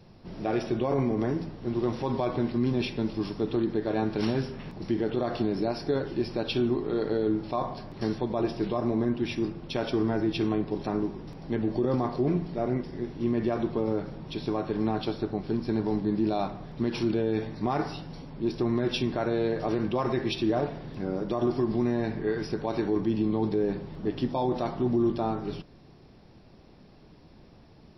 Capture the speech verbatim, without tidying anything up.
Dar este doar un moment, pentru că în fotbal, pentru mine și pentru jucătorii pe care antrenez, cu picătura chinezească, este acel uh, fapt că în fotbal este doar momentul și ceea ce urmează e cel mai important lucru. Ne bucurăm acum, dar în, imediat după ce se va termina această conferință ne vom gândi la meciul de marți. Este un meci în care avem doar de câștigat, doar lucruri bune, se poate vorbi din nou de echipa U T A, clubul U T A,